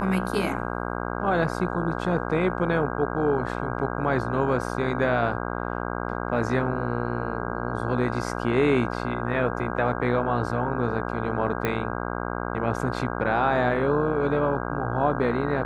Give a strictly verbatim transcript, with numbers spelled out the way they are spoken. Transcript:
Como é que é? Olha, assim, quando tinha tempo, né? Um pouco, acho que um pouco mais novo, assim, eu ainda fazia um- uns rolês de skate, né? Eu tentava pegar umas ondas, aqui onde eu moro tem, tem bastante praia. Eu, eu levava como hobby ali, né?